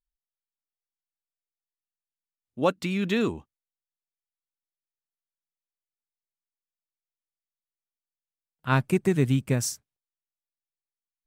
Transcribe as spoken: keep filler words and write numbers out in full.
What do you do? ¿A qué te dedicas?